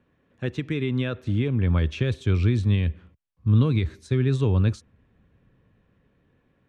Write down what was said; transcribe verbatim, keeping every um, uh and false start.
а теперь и неотъемлемой частью жизни многих цивилизованных стран.